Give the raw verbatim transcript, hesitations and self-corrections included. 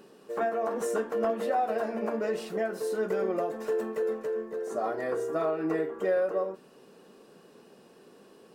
Peron sypnął ziarem, by śmielszy był lot, za niezdolnie kierował.